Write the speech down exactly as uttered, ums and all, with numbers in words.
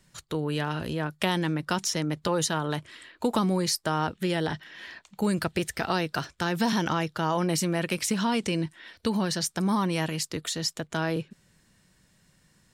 ja, ja käännämme katseemme toisaalle. Kuka muistaa vielä, kuinka pitkä aika tai vähän aikaa on esimerkiksi Haitin tuhoisasta maanjäristyksestä tai